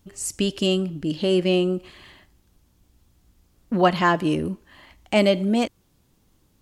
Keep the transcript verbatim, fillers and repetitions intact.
speaking, behaving, what have you, and admit